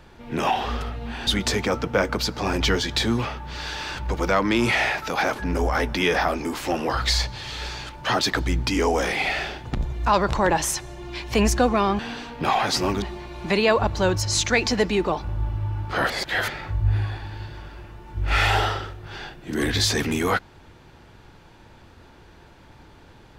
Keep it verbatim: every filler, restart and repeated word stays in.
No. So we take out the backup supply in Jersey too, but without me, they'll have no idea how Nuform works. Project will be D O A. I'll record us. Things go wrong. No, as long as... Video uploads straight to the Bugle. Perfect. You ready to save New York?